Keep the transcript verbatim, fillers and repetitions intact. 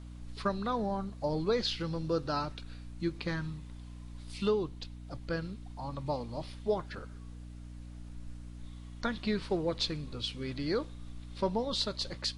From now on, always remember that you can float a pen on a bowl of water. Thank you for watching this video. For more such experiments,